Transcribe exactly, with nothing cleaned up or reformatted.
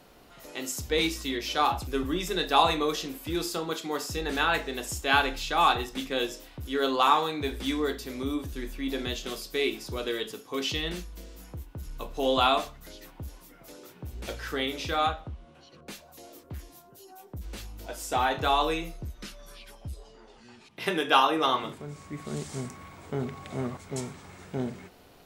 and space to your shots. The reason a dolly motion feels so much more cinematic than a static shot is because you're allowing the viewer to move through three-dimensional space, whether it's a push-in, a pull-out, a crane shot, a side dolly, and the Dolly Llama.